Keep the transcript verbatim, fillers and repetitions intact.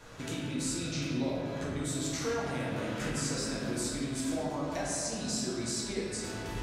Keeping C G low produces trail handling consistent with Ski-Doo's former S C Series skids.